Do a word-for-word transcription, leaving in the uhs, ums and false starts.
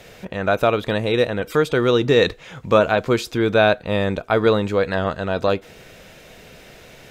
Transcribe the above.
and I thought I was going to hate it, and at first I really did, but I pushed through that, and I really enjoy it now, and I'd like